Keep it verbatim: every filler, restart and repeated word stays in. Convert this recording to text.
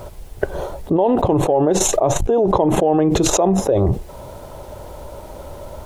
Nonconformists are still conforming to something.